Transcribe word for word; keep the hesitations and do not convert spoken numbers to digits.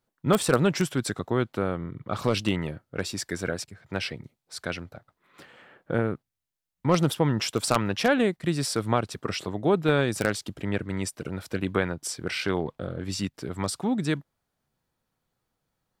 Но все равно чувствуется какое-то охлаждение российско-израильских отношений, скажем так. Можно вспомнить, что в самом начале кризиса, в марте прошлого года, израильский премьер-министр Нафтали Беннет совершил визит в Москву, где